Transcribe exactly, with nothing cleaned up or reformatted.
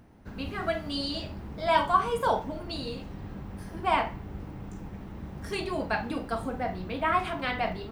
บินงานวันนี้แล้วก็ให้ส่งพรุ่งนี้คือแบบคืออยู่แบบอยู่กับคนแบบนี้ไม่ได้ทำงานแบบนี้